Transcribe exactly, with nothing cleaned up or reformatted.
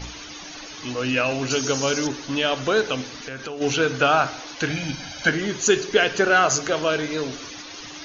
Но я уже говорю не об этом. Это уже, да, три, тридцать пять раз говорил.